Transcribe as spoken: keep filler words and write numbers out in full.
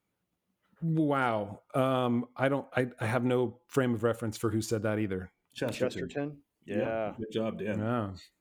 Wow. Um, I don't, I, I have no frame of reference for who said that either. Chesterton. Chesterton? Yeah. yeah. Good job, Dan. Yeah.